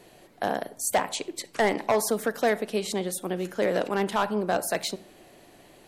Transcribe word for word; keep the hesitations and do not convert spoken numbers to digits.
uh, statute. And also for clarification, I just want to be clear that when I'm talking about section